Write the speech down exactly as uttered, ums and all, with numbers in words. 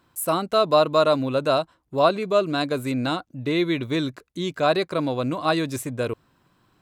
Santa Barbara ಮೂಲದ volleyball ಮ್ಯಾಗಜೀನ್ನ David Wilk ಈ ಕಾರ್ಯಕ್ರಮವನ್ನು ಆಯೋಜಿಸಿದ್ದರು.